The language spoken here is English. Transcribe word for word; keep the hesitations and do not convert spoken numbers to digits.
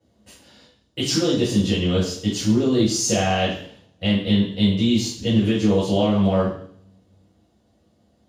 it's really disingenuous. It's really sad. And, and, and these individuals, a lot of them are